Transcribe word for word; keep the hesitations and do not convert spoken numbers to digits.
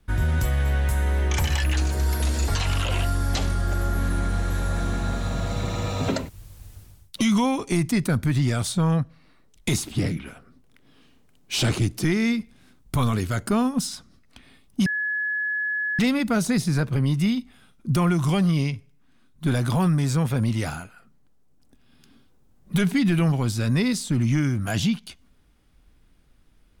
Hugo était un petit garçon espiègle. Chaque été, pendant les vacances, il aimait passer ses après-midi dans le grenier de la grande maison familiale. Depuis de nombreuses années, ce lieu magique